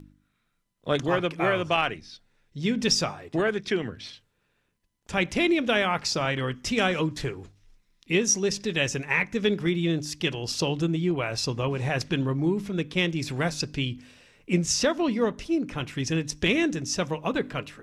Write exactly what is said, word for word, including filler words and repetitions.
Like, where are the, where are the bodies? You decide. Where are the tumors? Titanium dioxide, or T i O two, is listed as an active ingredient in Skittles sold in the U S, although it has been removed from the candy's recipe in several European countries, and it's banned in several other countries.